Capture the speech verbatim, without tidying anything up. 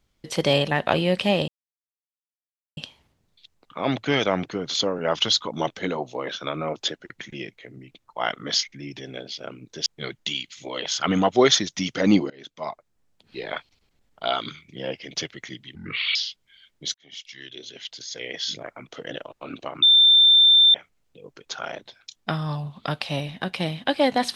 today? Like, are you okay? I'm good, I'm good. Sorry, I've just got my pillow voice, and I know typically it can be quite misleading as um this, you know, deep voice. I mean, my voice is deep anyways, but yeah, um, yeah, it can typically be mis misconstrued as if to say it's like I'm putting it on, but I'm yeah, a little bit tired. Oh, okay, okay, okay. That's